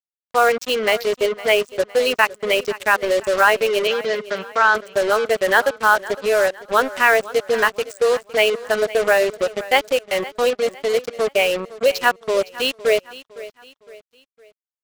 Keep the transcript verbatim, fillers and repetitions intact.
Quarantine measures in place for fully vaccinated travelers arriving in England from France for longer than other parts of Europe. One Paris diplomatic source claimed some of the rows were pathetic and pointless political games, which have caused deep rifts.